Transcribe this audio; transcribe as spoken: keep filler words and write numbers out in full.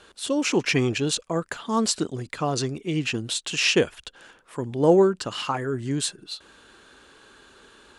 Social changes are constantly causing agents to shift from lower to higher uses.